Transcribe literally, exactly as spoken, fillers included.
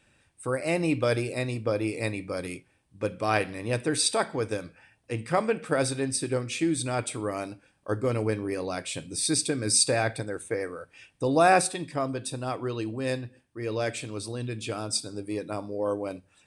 for anybody, anybody, anybody but Biden. And yet they're stuck with him. Incumbent presidents who don't choose not to run are going to win re-election. The system is stacked in their favor. The last incumbent to not really win re-election was Lyndon Johnson in the Vietnam War, when